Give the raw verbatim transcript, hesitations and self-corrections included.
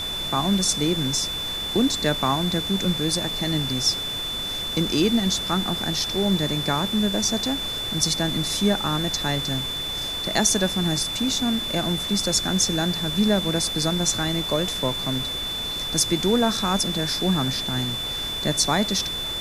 Baum des Lebens und der Baum, der Gut und Böse erkennen ließ. In Eden entsprang auch ein Strom, der den Garten bewässerte und sich dann in vier Arme teilte. Der erste davon heißt Pishon, er umfließt das ganze Land Havila, wo das besonders reine Gold vorkommt, das Bedolach-Harz und der Shohamstein. Der zweite